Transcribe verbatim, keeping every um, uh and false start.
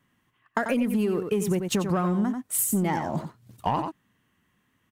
Our interview is with Jerome Snell. Awesome.